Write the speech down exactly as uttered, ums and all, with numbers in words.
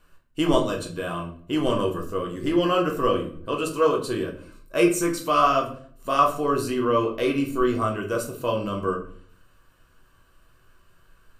He won't let you down. He won't overthrow you. He won't underthrow you. He'll just throw it to you. eight six five, five four zero, eight three zero zero. That's the phone number.